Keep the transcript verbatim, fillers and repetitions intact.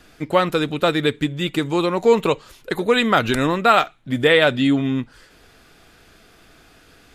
cinquanta deputati del P D che votano contro. Ecco, quell'immagine non dà l'idea di un